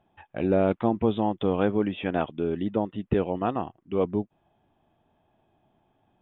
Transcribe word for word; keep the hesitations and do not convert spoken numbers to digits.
La composante révolutionnaire de l'identité romane doit beaucoup